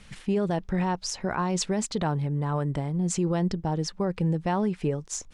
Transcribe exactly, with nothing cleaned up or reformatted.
feel that perhaps her eyes rested on him now and then as he went about his work in the valley fields.